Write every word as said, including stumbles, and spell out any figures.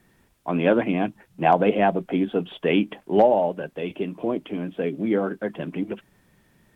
On the other hand, now they have a piece of state law that they can point to and say, we are attempting to